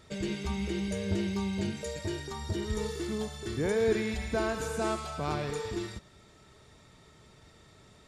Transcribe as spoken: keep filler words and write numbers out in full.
Derita sampai